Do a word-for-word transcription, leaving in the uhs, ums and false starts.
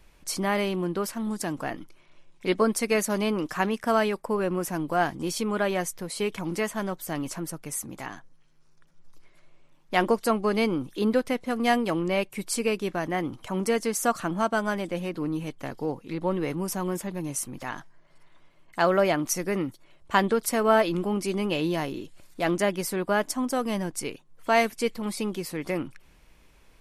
진하 레이문도 상무장관, 일본 측에서는 가미카와 요코 외무상과 니시무라 야스토시 경제산업상이 참석했습니다. 양국 정부는 인도태평양 영내 규칙에 기반한 경제질서 강화 방안에 대해 논의했다고 일본 외무성은 설명했습니다. 아울러 양측은 반도체와 인공지능 에이아이, 양자기술과 청정에너지, 파이브지 통신기술 등